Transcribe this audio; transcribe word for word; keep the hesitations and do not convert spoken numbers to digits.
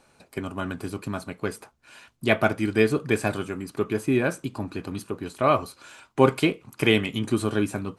que normalmente es lo que más me cuesta. Y a partir de eso desarrollo mis propias ideas y completo mis propios trabajos. Porque, créeme, incluso revisando